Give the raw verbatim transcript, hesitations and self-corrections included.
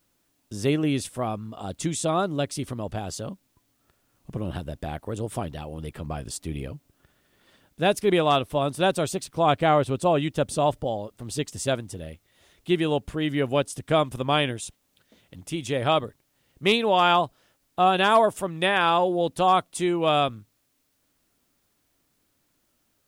Zaylee is from uh, Tucson. Lexi from El Paso. Hope I don't have that backwards. We'll find out when they come by the studio. That's going to be a lot of fun. So that's our six o'clock hour. So it's all U T E P softball from six to seven today. Give you a little preview of what's to come for the Miners and T J Hubbard. Meanwhile, uh, an hour from now, we'll talk to um,